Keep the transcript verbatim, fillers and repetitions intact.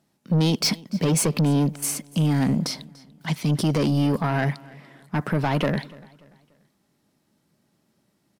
meet basic needs, and I thank you that you are our provider.